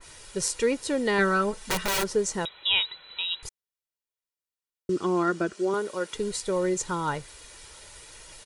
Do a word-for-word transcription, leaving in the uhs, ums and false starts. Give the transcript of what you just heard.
The streets are narrow, the houses have are but one or two stories high.